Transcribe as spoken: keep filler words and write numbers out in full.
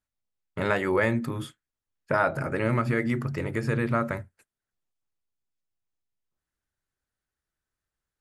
en la Juventus. O sea, ha tenido demasiados equipos, tiene que ser Zlatan.